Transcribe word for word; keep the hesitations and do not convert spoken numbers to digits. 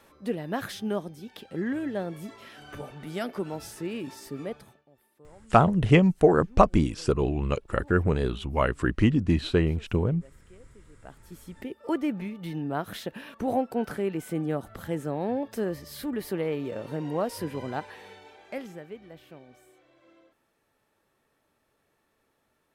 de la marche nordique le lundi pour bien commencer et se mettre en forme. Found him for a puppy, said old Nutcracker when his wife repeated these sayings to him. Participer au début d'une marche pour rencontrer les seniors présentes. Sous le soleil rémois ce jour-là, elles avaient de la chance.